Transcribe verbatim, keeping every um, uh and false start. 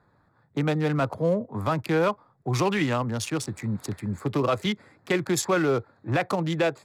Emmanuel Macron, vainqueur, aujourd'hui, hein, bien sûr, c'est une, c'est une photographie, quelle que soit le, la candidate